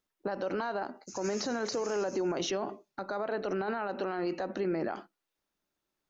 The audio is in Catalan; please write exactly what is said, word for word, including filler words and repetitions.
La tornada, que comença en el seu relatiu major, acaba retornant a la tonalitat primera.